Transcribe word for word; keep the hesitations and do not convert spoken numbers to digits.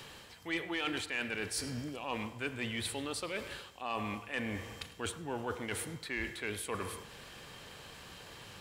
We, we understand that it's um, the, the usefulness of it, um, and we're, we're working to, to, to sort of